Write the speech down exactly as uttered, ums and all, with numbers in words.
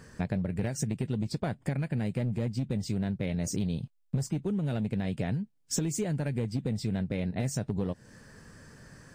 akan bergerak sedikit lebih cepat karena kenaikan gaji pensiunan P N S ini. Meskipun mengalami kenaikan, selisih antara gaji pensiunan P N S satu golongan